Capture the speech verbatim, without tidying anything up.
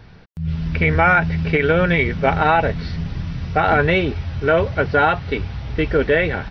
כמעט כלוני בארץ, ואני לא עזבתי פקודיה.